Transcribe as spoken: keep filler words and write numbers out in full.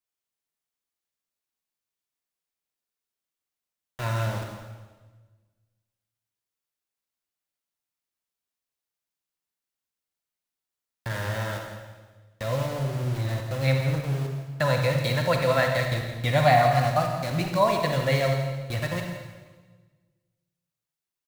À. À, kiểu con em xong rồi kiểu chị nó có chiều ba chiều chiều, chiều nó vào hay là có kiểu biến cố gì trên đường đi không? Chị thấy có biết